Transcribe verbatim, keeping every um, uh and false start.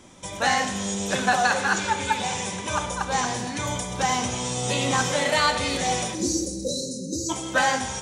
Lupin, Lupin, Lupin, inafferrabile. Lupin.